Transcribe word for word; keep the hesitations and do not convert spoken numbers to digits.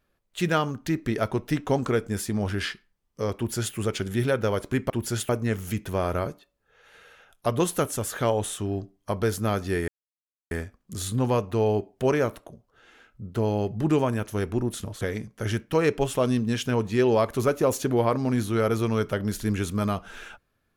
ti dám tipy, ako ty konkrétne si môžeš tú cestu začať vyhľadávať, prípadne tú cestu vytvárať a dostať sa z chaosu a beznádeje znova do poriadku, do budovania tvojej budúcnosti. Okay? Takže to je poslaním dnešného dielu. Ak to zatiaľ s tebou harmonizuje a rezonuje, tak myslím, že sme na